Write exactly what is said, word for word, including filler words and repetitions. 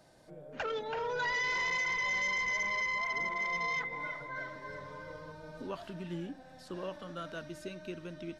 waxtu julli yi suba waxtaan dana tàbbi cinq heures vingt-huit